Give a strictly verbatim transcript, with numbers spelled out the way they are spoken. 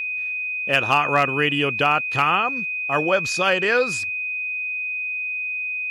at hot rod radio dot com. Our website is